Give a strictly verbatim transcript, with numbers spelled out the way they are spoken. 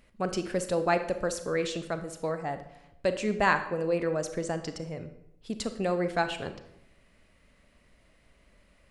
Monte Cristo wiped the perspiration from his forehead, but drew back when the waiter was presented to him. He took no refreshment.